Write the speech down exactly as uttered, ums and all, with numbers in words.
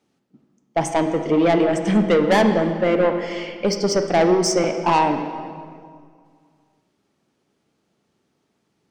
bastante trivial y bastante random, pero esto se traduce a